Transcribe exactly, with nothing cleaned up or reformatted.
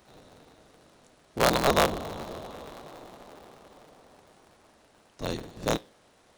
والغضب. طيب هل